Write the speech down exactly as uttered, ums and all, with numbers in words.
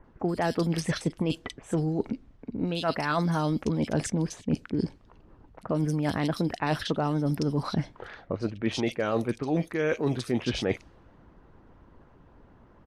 geht auch darum, dass ich es jetzt nicht so mega gern habe und nicht als Genussmittel konsumiere. Einer kommt eigentlich schon gar nicht unter der Woche. Also du bist nicht gern betrunken und du findest, es schmeckt?